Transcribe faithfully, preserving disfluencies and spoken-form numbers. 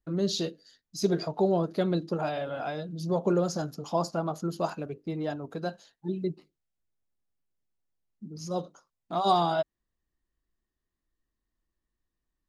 تكملش، تسيب الحكومة وتكمل طول ح- الأسبوع كله مثلا في الخاص، فاهمة؟ فلوسه أحلى بكتير يعني وكده. اللي- بالظبط. اه